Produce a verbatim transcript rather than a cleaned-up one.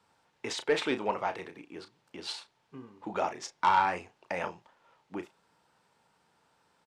especially the one of identity, is is mm. who God is. I am with